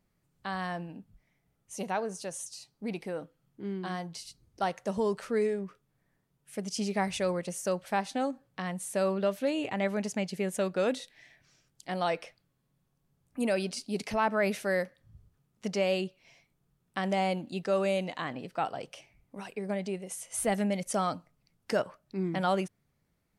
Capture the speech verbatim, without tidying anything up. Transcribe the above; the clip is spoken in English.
Um, so yeah, that was just really cool. Mm. And like the whole crew for the T G Car show were just so professional and so lovely, and everyone just made you feel so good. And like, you know, you'd you'd collaborate for the day, and then you go in and you've got like, right, you're going to do this seven minute song, go. Mm. And all these